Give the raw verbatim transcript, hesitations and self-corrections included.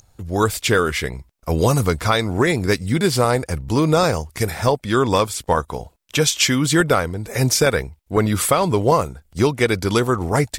worth cherishing. A one-of-a-kind ring that you design at Blue Nile can help your love sparkle. Just choose your diamond and setting. When you found the one, you'll get it delivered right to